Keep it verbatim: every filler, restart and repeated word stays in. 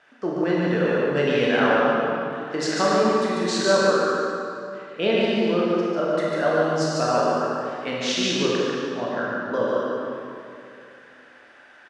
The window many an hour, his coming to discover, and he looked up to Ellen's bower, and she looked on her lover.